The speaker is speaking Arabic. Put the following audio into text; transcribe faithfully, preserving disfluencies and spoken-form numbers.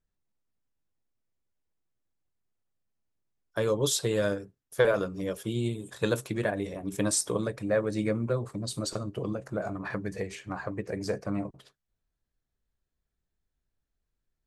ايوه، بص، هي فعلا هي في خلاف كبير عليها. يعني في ناس تقول لك اللعبه دي جامده، وفي ناس مثلا تقول لك لا انا ما حبيتهاش، انا حبيت اجزاء تانية اكتر.